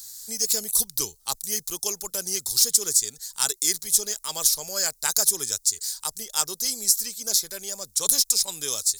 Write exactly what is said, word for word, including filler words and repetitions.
দেখে আমি ক্ষুব্ধ। আপনি এই প্রকল্পটা নিয়ে ঘষে চলেছেন আর এর পিছনে আমার সময় আর টাকা চলে যাচ্ছে। আপনি আদতেই মিস্ত্রি কিনা সেটা নিয়ে আমার যথেষ্ট সন্দেহ আছে।